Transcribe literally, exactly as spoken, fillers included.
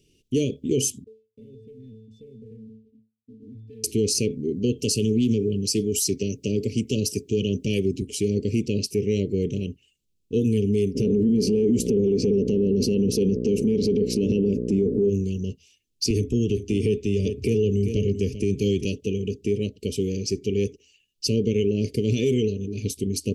Ja jos työssä Bottas sanoi viime vuonna sivussa sitä, että aika hitaasti tuodaan päivityksiä, aika hitaasti reagoidaan ongelmiin. Hän hyvin ystävällisellä tavalla sanoi sen, että jos Mercedesellä havaittiin joku ongelma, siihen puututtiin heti ja kellon ympäri tehtiin töitä, että löydettiin ratkaisuja. Ja sitten oli, että Sauberilla on ehkä vähän erilainen lähestymistapa